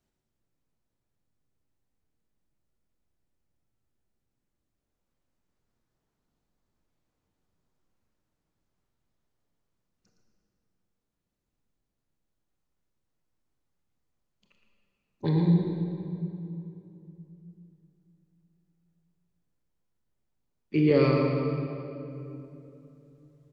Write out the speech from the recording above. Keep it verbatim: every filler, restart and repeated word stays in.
Mmm. Iya.